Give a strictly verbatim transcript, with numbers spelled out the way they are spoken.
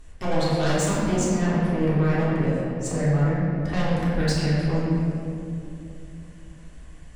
I want to find some decent habit for you to ride up with, said her mother, tying the purse carefully.